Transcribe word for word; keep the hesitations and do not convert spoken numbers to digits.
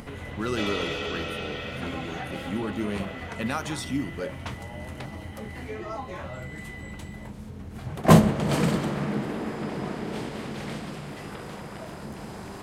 Really, really grateful for the work that you are doing, and not just you, but